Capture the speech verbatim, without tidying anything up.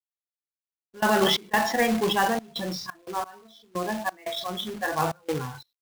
La velocitat serà imposada mitjançant una banda sonora que emet sons a intervals regulars.